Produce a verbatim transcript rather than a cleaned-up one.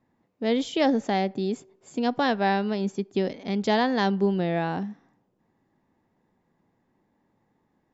Registry of Societies Singapore Environment Institute and Jalan Labu Merah